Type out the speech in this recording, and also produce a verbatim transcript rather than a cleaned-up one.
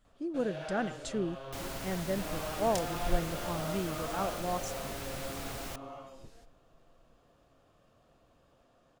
He would have done it too, and then put all the blame upon me without loss.